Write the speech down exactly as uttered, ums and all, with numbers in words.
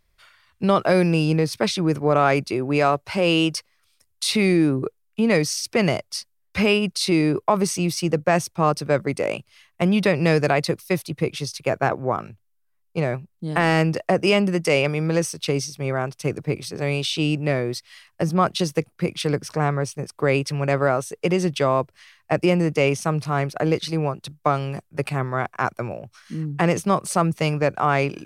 not only, you know, especially with what I do, we are paid to, you know, spin it, paid to, obviously you see the best part of every day. And you don't know that I took fifty pictures to get that one, you know. Yeah. And at the end of the day, I mean, Melissa chases me around to take the pictures. I mean, she knows as much as the picture looks glamorous and it's great and whatever else, it is a job. At the end of the day, sometimes I literally want to bung the camera at them all. Mm. And it's not something that I